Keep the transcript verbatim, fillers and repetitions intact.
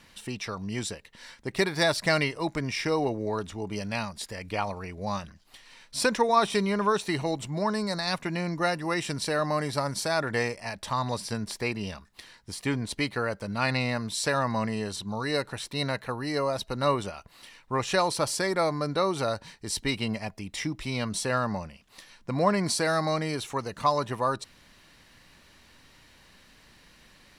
feature music. The Kittitas County Open Show Awards will be announced at Gallery One. Central Washington University holds morning and afternoon graduation ceremonies on Saturday at Tomlinson Stadium. The student speaker at the nine a.m. ceremony is Maria Cristina Carrillo Espinoza. Rochelle Saceda Mendoza is speaking at the two p.m. ceremony. The morning ceremony is for the College of Arts